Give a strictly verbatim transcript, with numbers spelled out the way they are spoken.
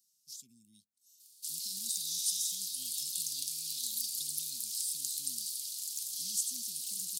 selon lui, notamment son obsession pour le vocabulaire et les demandes sans fil. Il estime que la qualité